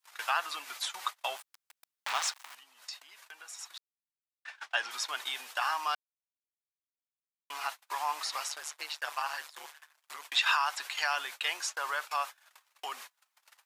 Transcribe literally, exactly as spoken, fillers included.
gerade so in Bezug auf Maskulinität, wenn das ist richtig. Also, dass man eben damals hat, Bronx, was weiß ich, da war halt so wirklich harte Kerle, Gangster-Rapper und